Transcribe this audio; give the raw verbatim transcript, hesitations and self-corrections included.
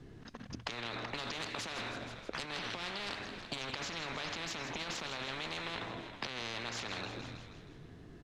que no, no tiene, o sea, en España y en casi ningún país tiene sentido salario mínimo eh, nacional.